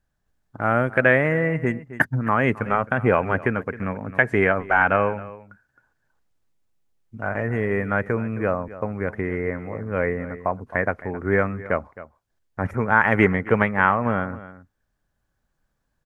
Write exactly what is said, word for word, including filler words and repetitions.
Ờ, cái đấy thì nói thì chúng nó sẽ hiểu mà chứ nó có nó cũng trách gì ở bà đâu. Đấy thì nói chung kiểu công việc thì mỗi người nó có một cái đặc thù riêng, kiểu nói chung ai vì mình cơm manh áo mà.